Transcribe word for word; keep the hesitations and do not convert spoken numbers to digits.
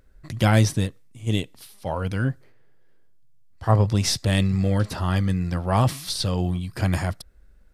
The guys that hit it farther probably spend more time in the rough, so you kind of have to